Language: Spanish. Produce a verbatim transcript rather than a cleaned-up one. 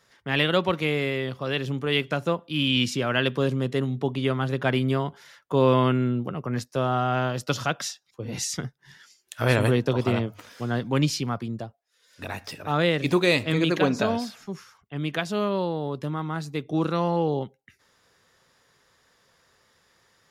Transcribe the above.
Me alegro porque, joder, es un proyectazo y si ahora le puedes meter un poquillo más de cariño con, bueno, con esta, estos hacks, pues a ver, es un a ver, proyecto ojalá. Que tiene buena, buenísima pinta. Gracias, gracias. A ver, ¿y tú qué? ¿En ¿Qué te caso, cuentas? Uf, en mi caso, tema más de curro...